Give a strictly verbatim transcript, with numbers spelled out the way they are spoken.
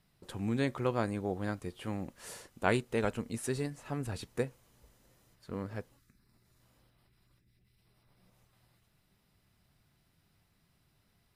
전문적인 클럽은 아니고 그냥 대충 나이대가 좀 있으신 삼, 사십 대? 좀 살,